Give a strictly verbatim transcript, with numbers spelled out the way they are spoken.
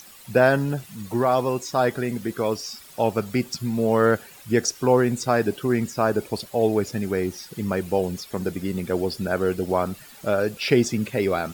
then gravel cycling because of a bit more the exploring side, the touring side that was always anyways in my bones from the beginning. I was never the one uh, chasing K O M.